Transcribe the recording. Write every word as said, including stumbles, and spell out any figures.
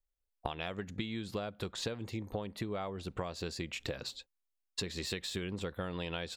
On average, B U's lab took seventeen point two hours to process each test. sixty-six students are currently in isolation.